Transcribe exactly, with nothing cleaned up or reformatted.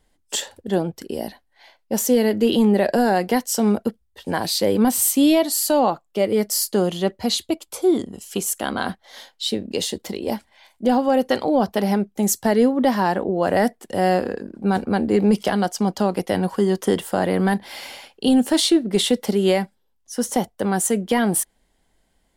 runt er. Jag ser det inre ögat som öppnar sig. Man ser saker i ett större perspektiv, fiskarna tjugo tjugotre. Det har varit en återhämtningsperiod det här året. Man, man, det är mycket annat som har tagit energi och tid för er. Men inför tjugo tjugotre så sätter man sig ganska